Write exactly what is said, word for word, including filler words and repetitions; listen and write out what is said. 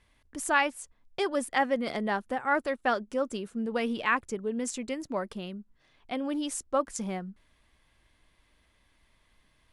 Besides, it was evident enough that Arthur felt guilty from the way he acted when Mister Dinsmore came, and when he spoke to him.